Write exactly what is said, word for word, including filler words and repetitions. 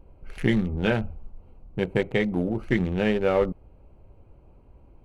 Sygne. Vi fikk ei god sygne i dag.